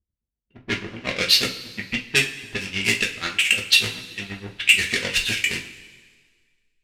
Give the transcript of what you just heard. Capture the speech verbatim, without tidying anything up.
Die Bewohner äußerten die Bitte, in der Nähe der Bahnstation eine Notkirche aufzustellen.